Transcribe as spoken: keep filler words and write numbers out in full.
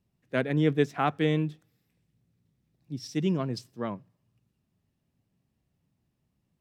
that any of this happened. He's sitting on his throne.